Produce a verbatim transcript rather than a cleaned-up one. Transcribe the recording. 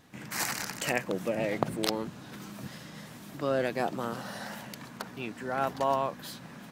tackle bag for them. But I got my new dry box.